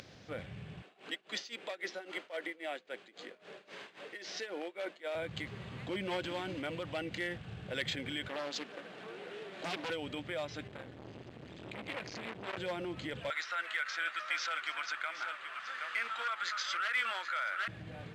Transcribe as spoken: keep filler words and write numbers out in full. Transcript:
ये किसी पाकिस्तान की पार्टी ने आज तक नहीं किया। इससे होगा क्या कि कोई नौजवान मेंबर बन के इलेक्शन के लिए खड़ा हो सकता है, कोई बड़े उहदों पे आ सकता है, क्योंकि अक्सरियत नौजवानों की है, पाकिस्तान की अक्सरियत तो तीस साल के ऊपर से कम है, इनको अब सुनहरी मौका है।